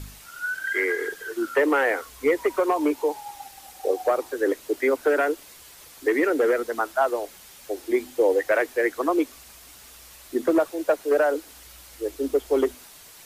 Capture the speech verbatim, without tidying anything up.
que el tema y es económico por parte del Ejecutivo Federal, debieron de haber demandado conflicto de carácter económico. Y entonces la Junta Federal de Asuntos